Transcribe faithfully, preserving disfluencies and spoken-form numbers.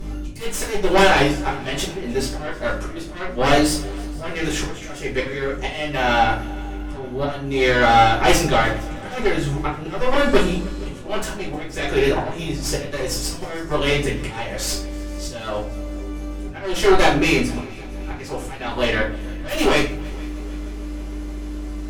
You did say the one I, I mentioned in this part, or previous part, was one near the Schwarzstrasse barrier and uh, one near uh, Isengard. I think there's another one, but he won't tell me where exactly it is. All he said that it's somewhere related to Gaius. So, I'm not really sure what that means. I guess we'll find out later. But anyway,